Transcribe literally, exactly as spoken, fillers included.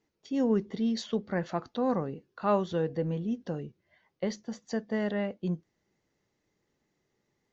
Tiuj tri supraj faktoroj, kaŭzoj de militoj, estas cetere